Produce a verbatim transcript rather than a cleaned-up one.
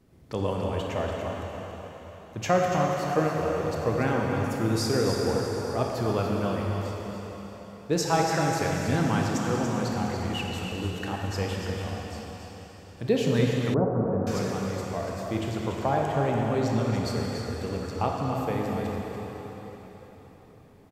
The low noise charge pump. The charge pump's current load is programmable through the serial port for up to eleven milliamps. This high current setting minimizes thermal noise contributions from the loop's compensation components. Additionally, the reference input on these parts features a proprietary noise limiting circuit that delivers optimal phase noise.